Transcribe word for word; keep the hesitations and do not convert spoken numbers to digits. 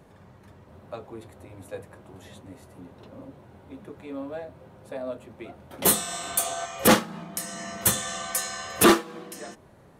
ако искате и мислете като шестнайсети. И тук имаме все едно, че бит.